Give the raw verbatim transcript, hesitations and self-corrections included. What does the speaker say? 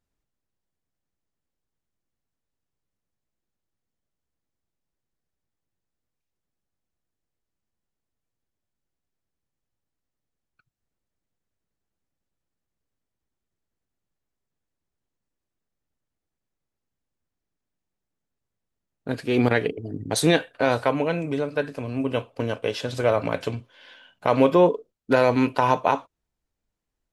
Nanti kayak gimana kayak gimana? Maksudnya eh, kamu kan bilang tadi temenmu punya punya passion segala macem. Kamu tuh dalam tahap apa